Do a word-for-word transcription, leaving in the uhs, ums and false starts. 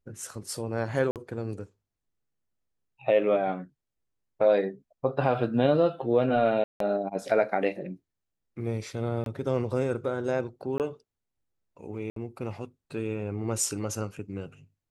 بس خلصانة حلو الكلام ده. حلو يا عم. طيب حطها في دماغك وأنا هسألك عليها يعني. ماشي، أنا كده هنغير بقى لاعب الكورة، وممكن أحط ممثل مثلا في دماغي.